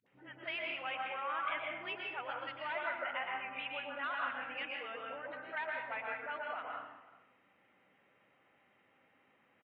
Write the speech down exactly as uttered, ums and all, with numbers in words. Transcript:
The safety lights were on, and police tell us the driver of the S U V was not under the influence or distracted by her cell phone.